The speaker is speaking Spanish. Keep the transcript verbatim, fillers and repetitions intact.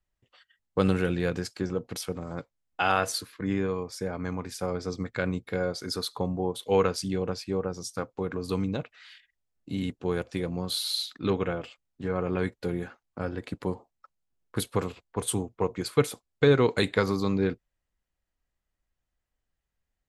cuando en realidad es que la persona ha sufrido, se ha memorizado esas mecánicas, esos combos, horas y horas y horas hasta poderlos dominar y poder, digamos, lograr llevar a la victoria al equipo, pues por, por su propio esfuerzo. Pero hay casos donde